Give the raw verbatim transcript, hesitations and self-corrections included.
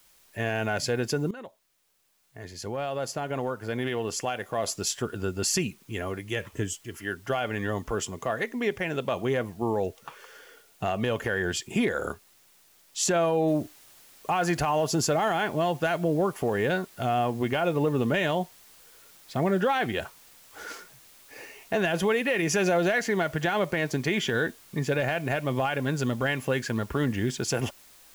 And I said, it's in the middle. And she said, well, that's not going to work because I need to be able to slide across the, st- the the seat, you know, to get, because if you're driving in your own personal car, it can be a pain in the butt. We have rural uh, mail carriers here. So Ozzy Tollefson said, all right, well, if that will work for you, uh, we got to deliver the mail. So I'm going to drive you. And that's what he did. He says, I was actually in my pajama pants and T-shirt. He said, I hadn't had my vitamins and my bran flakes and my prune juice. I said,